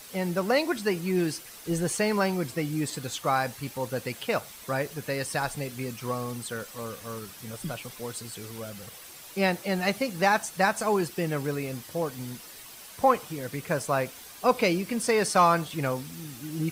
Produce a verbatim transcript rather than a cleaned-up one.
And the language they use is the same language they use to describe people that they kill, right? That they assassinate via drones or, or, or you know, special forces or whoever. And and I think that's that's always been a really important point here, because, like, okay, you can say Assange, you know,